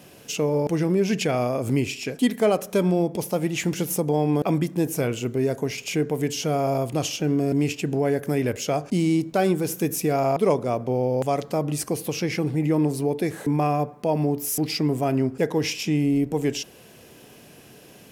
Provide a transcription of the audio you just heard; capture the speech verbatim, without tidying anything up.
o poziomie życia w mieście. Kilka lat temu postawiliśmy przed sobą ambitny cel, żeby jakość powietrza w naszym mieście była jak najlepsza i ta inwestycja droga, bo warta blisko sto sześćdziesiąt milionów złotych, ma pomóc w utrzymywaniu jakości powietrza.